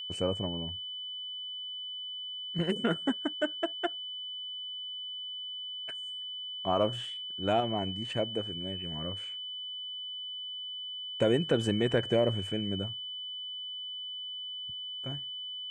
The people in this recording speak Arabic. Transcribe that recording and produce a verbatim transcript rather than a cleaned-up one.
مسلسلات رمضان. معرفش، لا ما عنديش هبدة في دماغي، معرفش. طب انت بذمتك تعرف الفيلم ده؟ طيب.